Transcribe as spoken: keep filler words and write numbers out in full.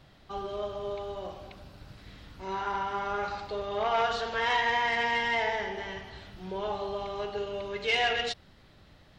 А хто ж мене молоду дівчину